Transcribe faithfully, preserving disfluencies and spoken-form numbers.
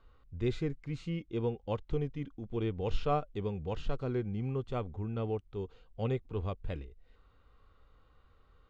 দেশের কৃষি এবং অর্থনীতির উপরে বর্ষা এবং বর্ষাকালের নিম্নচাপ ঘূর্ণাবর্ত অনেক প্রভাব ফেলে